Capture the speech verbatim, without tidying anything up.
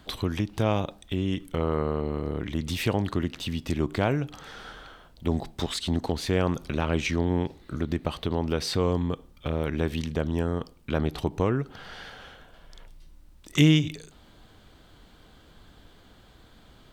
entre l'État et euh, les différentes collectivités locales. Donc pour ce qui nous concerne, la région, le département de la Somme, euh, la ville d'Amiens, la métropole. Et